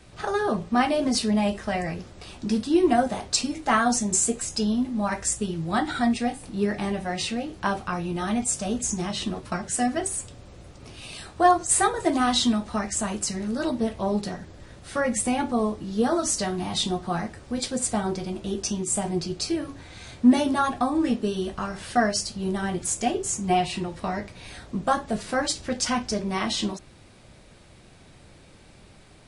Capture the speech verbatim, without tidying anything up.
Hello, my name is Renee Clary. Did you know that two thousand sixteen marks the one hundredth year anniversary of our United States National Park Service? Well, some of the national park sites are a little bit older. For example, Yellowstone National Park, which was founded in eighteen seventy-two, may not only be our first United States national park, but the first protected national